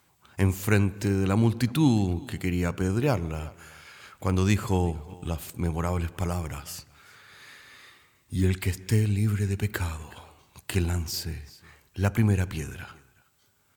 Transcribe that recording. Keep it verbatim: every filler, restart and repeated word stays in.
enfrente de la multitud que quería apedrearla, cuando dijo las memorables palabras: y el que esté libre de pecado, que lance la primera piedra.